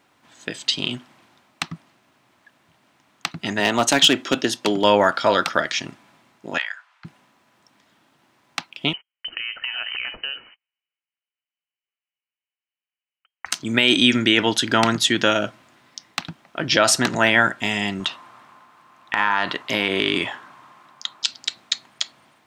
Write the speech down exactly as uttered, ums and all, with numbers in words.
fifteen. And then let's actually put this below our color correction layer. Okay. You may even be able to go into the adjustment layer and add a